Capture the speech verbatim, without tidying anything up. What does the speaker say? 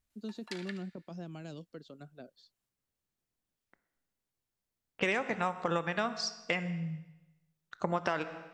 Entonces que uno no es capaz de amar a dos personas a la vez. Creo que no, por lo menos en, como tal.